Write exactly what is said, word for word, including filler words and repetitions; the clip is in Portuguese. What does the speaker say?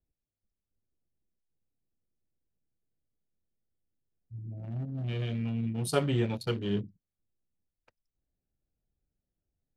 Hum, é, não, não sabia, não sabia.